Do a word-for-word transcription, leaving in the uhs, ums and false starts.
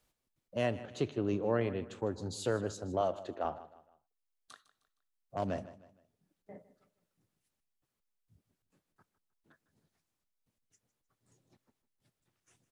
and particularly oriented towards in service and love to God. Amen.